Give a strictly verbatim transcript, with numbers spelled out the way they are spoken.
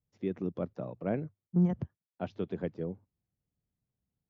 Светлый портал, правильно? Нет. А что ты хотел?